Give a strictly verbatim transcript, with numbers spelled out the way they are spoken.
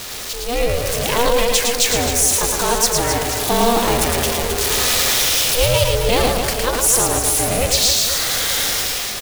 Elementary truths of God's Word, all I forgive. Give me milk, not solid food.